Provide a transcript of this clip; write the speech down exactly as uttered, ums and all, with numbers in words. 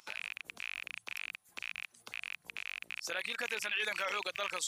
saraakiil ka tirsan ciidanka xoogga dalka